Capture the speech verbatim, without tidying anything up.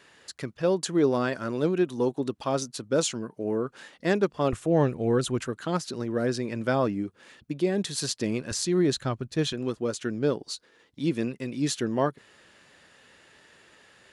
is compelled to rely on limited local deposits of Bessemer ore and upon foreign ores which were constantly rising in value, began to sustain a serious competition with Western mills, even in Eastern markets.